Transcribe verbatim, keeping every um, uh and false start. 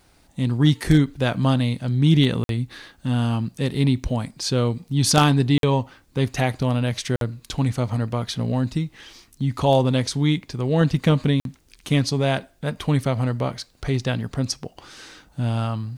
and recoup that money immediately um, at any point. So you sign the deal, they've tacked on an extra twenty-five hundred bucks in a warranty. You call the next week to the warranty company, cancel that, that twenty-five hundred bucks pays down your principal. Um,